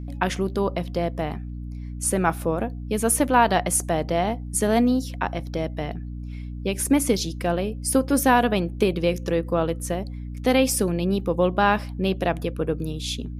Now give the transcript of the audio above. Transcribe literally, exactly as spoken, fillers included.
a žlutou F D P. Semafor je zase vláda S P D, Zelených a F D P. Jak jsme si říkali, jsou to zároveň ty dvě trojkoalice, které jsou nyní po volbách nejpravděpodobnější.